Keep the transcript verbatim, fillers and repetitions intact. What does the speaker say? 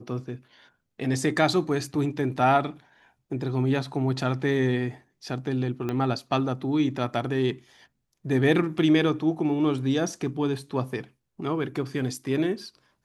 Entonces, en ese caso, pues tú intentar, entre comillas, como echarte, echarte el, el problema a la espalda tú y tratar de, de ver primero tú como unos días qué puedes tú hacer, ¿no? Ver qué opciones tienes